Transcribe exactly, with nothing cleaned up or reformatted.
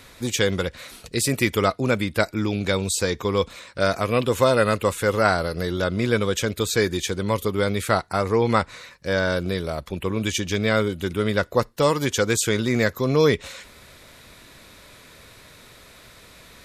dicembre e si intitola Una vita lunga un secolo. Eh, Arnoldo Fara è nato a Ferrara nel millenovecentosedici ed è morto due anni fa a Roma eh, nella, appunto l'undici gennaio del duemilaquattordici. Adesso è in linea con noi